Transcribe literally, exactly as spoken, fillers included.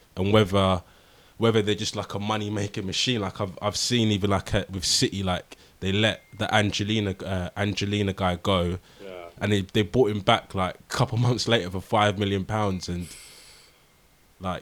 and whether whether they're just like a money making machine. Like I've I've seen even like uh, with City, like they let the Angelina uh, Angelina guy go, yeah. and they they bought him back like a couple months later for five million pounds, and like